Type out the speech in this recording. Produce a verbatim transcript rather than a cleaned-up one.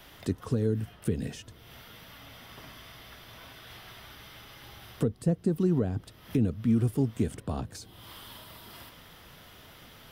Declared finished. Protectively wrapped in a beautiful gift box.